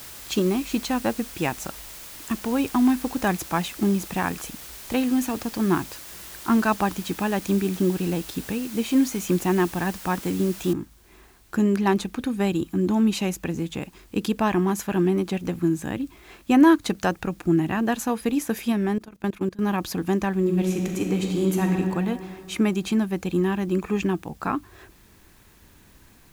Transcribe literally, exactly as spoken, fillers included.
cine și ce avea pe piață. Apoi au mai făcut alți pași unii spre alții. Trei luni s-au tatonat. Anca a participat la team building-urile echipei, deși nu se simțea neapărat parte din team. Când, la începutul verii, în două mii șaisprezece, echipa a rămas fără manager de vânzări, ea n-a acceptat propunerea, dar s-a oferit să fie mentor pentru un tânăr absolvent al Universității de Științe Agricole și Medicină Veterinară din Cluj-Napoca,